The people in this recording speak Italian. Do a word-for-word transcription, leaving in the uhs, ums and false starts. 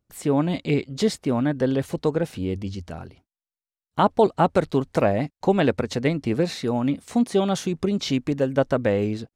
e gestione delle fotografie digitali. Apple Aperture tre, come le precedenti versioni, funziona sui principi del database,